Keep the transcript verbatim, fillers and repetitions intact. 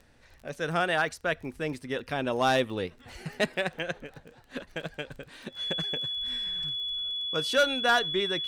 I said, honey, I'm expecting things to get kind of lively. But shouldn't that be the